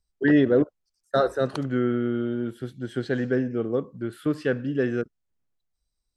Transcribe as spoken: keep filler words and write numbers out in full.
Oui, bah oui. Ça, c'est un truc de, so- de, socialibi- de sociabilisation.